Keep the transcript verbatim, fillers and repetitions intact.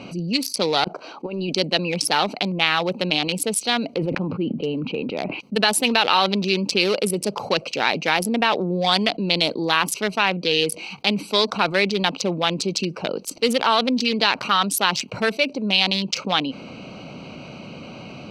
used to look when you did them yourself, and now with the Mani system is a complete game changer. The best thing about Olive and June too is it's a quick dry. Dries in about one minute, lasts for five days, and full coverage in up to one to two coats. Visit olive and june dot com slash perfect mani twenty.